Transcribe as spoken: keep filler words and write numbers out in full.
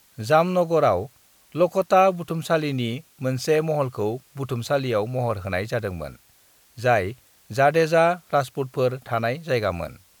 जामनगरआव लखोटा बुथुमसालिनि मोनसे महलखौ बुथुमसालियाव महर होनाय जादोंमोन, जाय जाडेजा राजपुतफोर थानाय जायगामोन।